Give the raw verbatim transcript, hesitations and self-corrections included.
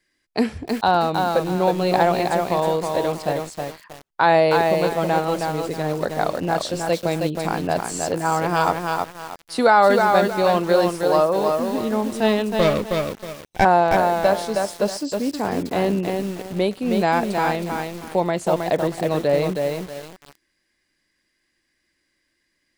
um, but normally I don't answer calls, I don't text. I put my phone down, listen to music, and I work out, and that's just like my me time. That's an hour and a half, two hours if I'm feeling really slow. You know what I'm saying? But uh, that's just that's just me time, and and making that time for myself every single day